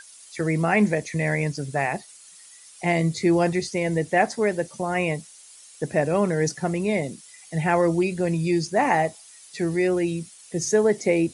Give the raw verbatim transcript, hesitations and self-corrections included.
to remind veterinarians of that, and to understand that that's where the client, the pet owner, is coming in. And how are we going to use that to really facilitate